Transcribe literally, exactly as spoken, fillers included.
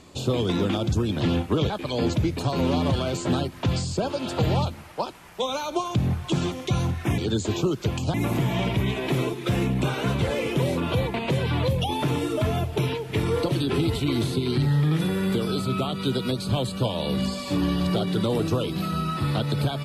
Surely you're not dreaming. Really? Capitals beat Colorado last night seven to one. What? What I want, you got. It is the truth. The W P G C, there is a doctor that makes house calls. Doctor Noah Drake at the Cap.